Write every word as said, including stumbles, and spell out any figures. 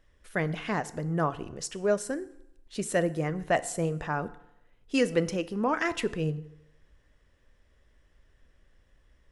"Friend has been naughty, Mister Wilson," she said again with that same pout. "He has been taking more atropine."